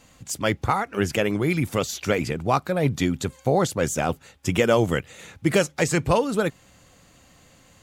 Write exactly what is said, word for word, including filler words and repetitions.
It's my partner is getting really frustrated. What can I do to force myself to get over it? Because I suppose when it